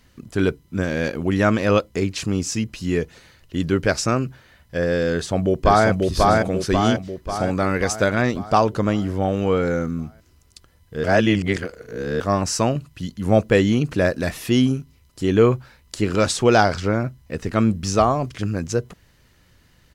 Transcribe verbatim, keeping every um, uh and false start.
le, euh, William H. Macy, puis euh, les deux personnes, euh, son beau-père, son beau-père, son conseiller, beau beau sont dans un restaurant, ils parlent comment ils vont euh, euh, aller le euh, rançon, puis ils vont payer, puis la, la fille qui est là, qui reçoit l'argent, était comme bizarre, puis je me disais,